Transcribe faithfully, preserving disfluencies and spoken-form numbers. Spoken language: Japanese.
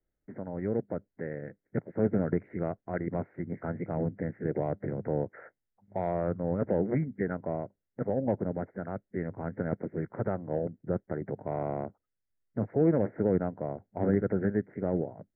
そのヨーロッパって、やっぱそれぞれの歴史がありますし、に、さんじかん運転すればっていうのと、あの、やっぱウィーンってなんか、やっぱ音楽の街だなっていうのを感じたのは、やっぱそういう花壇が多だったりとか、なんかそういうのがすごいなんか、アメリカと全然違うわっ